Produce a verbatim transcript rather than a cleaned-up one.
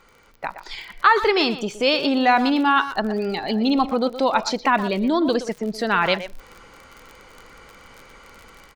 Altrimenti, se il, minima, um, il minimo prodotto accettabile non dovesse funzionare,